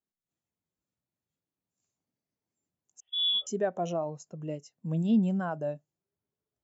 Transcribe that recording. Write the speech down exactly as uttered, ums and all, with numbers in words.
себя пожалуйста блядь мне не надо